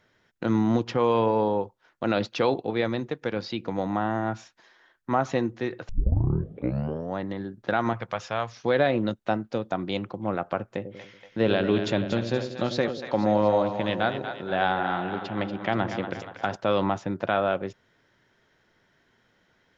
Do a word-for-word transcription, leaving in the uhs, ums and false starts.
Mucho, bueno, es show, obviamente, pero sí, como más, más ente- como en el drama que pasaba afuera y no tanto también como la parte de la lucha. Entonces, no sé, como en general la lucha mexicana siempre ha estado más centrada a veces